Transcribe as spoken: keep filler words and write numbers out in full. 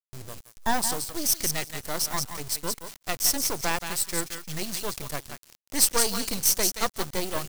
Also, please connect with us on Facebook at Central Baptist Church, Maysville, Kentucky. This way you can stay up to date on